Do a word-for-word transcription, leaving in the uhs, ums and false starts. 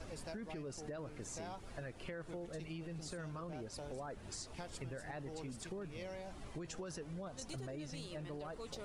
scrupulous delicacy, and a careful and even ceremonious politeness in their attitude toward me, which was at once amazing and delightful.